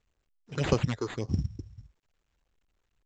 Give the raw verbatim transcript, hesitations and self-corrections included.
É só assim que eu sou.